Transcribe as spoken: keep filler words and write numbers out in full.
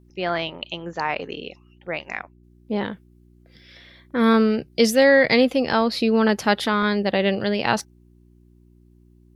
feeling anxiety right now. Yeah. Um, is there anything else you want to touch on that I didn't really ask?